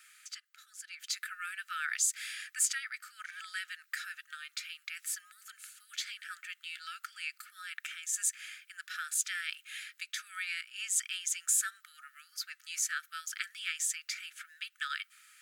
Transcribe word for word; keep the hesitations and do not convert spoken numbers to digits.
tested positive to coronavirus. The state recorded eleven COVID nineteen deaths and more than fourteen hundred new locally acquired cases in the past day. Victoria is easing some border rules with New South Wales and the A C T from midnight.